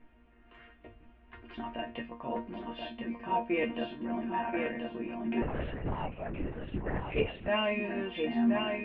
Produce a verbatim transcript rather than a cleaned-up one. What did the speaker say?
It's not that difficult. It's not that difficult. Copy it. It doesn't really matter. It doesn't really matter. We only do this face values, face values.